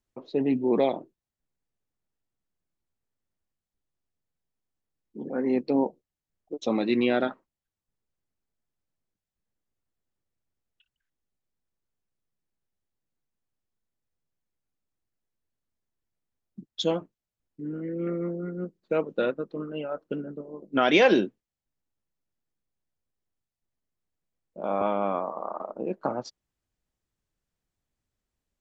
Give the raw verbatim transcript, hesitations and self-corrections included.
सबसे भी बुरा? यार ये तो कुछ समझ ही नहीं आ रहा। अच्छा। हम्म, क्या बताया था तुमने, याद करने दो। नारियल। आ, ये कहाँ से?